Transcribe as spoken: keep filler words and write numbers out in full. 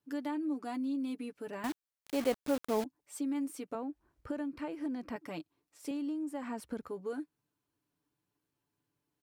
गोदान मुगानि नेभिफोरा केडेटफोरखौ सीमेनशिपआव फोरोंथाय होनो थाखाय सेइलिं जाहाजफोरखौबो